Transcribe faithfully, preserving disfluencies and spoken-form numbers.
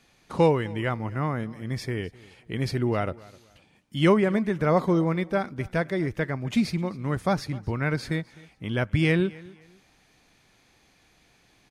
joven, digamos, ¿no? En, en ese, en ese lugar. Y obviamente el trabajo de Boneta destaca y destaca muchísimo. No es fácil ponerse en la piel